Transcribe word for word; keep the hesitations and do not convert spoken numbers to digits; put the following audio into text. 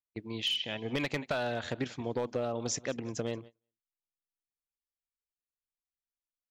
يبنيش يعني، بما انك انت خبير في الموضوع ده وماسك ابل من زمان.